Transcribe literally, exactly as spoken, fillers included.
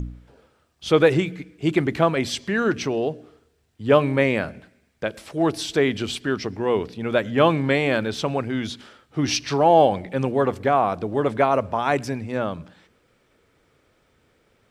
so that he, he can become a spiritual young man, that fourth stage of spiritual growth. You know, that young man is someone who's, who's strong in the Word of God. The Word of God abides in him.